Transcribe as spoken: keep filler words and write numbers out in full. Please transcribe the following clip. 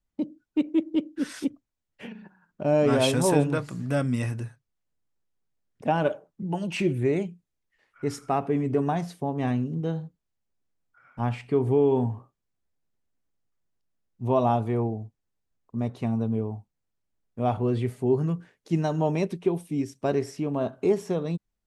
Ai, A ai, chance é da, Holmes. da merda. Cara, bom te ver. Esse papo aí me deu mais fome ainda. Acho que eu vou, vou lá ver o, como é que anda meu, meu arroz de forno, que no momento que eu fiz parecia uma excelente